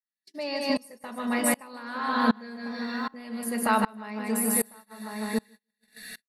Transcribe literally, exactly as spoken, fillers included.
Mesmo, você estava mais calada, né, você estava mais assim